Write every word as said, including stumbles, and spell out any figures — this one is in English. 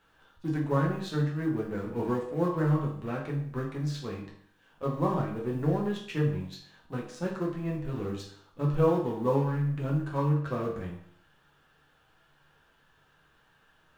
Through the grimy surgery window, over a foreground of blackened brick and slate, a line of enormous chimneys, like cyclopean pillars, upheld the lowering, gun-colored cloud bank.